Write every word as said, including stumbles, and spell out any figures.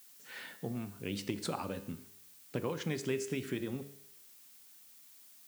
um richtig zu arbeiten. Der Groschen ist letztlich für die